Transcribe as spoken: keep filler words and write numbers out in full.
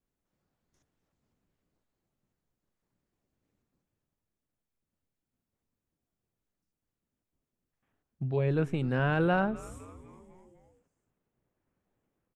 Vuelo sin alas.